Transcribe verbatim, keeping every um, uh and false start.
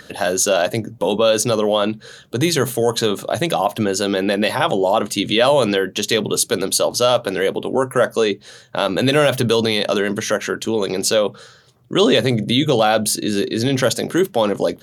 It has, uh, I think, Boba is another one. But these are forks of, I think, optimism. And then they have a lot of T V L, and they're just able to spin themselves up, and they're able to work correctly. Um, and they don't have to build any other infrastructure or tooling. And so really, I think the Yuga Labs is, is an interesting proof point of like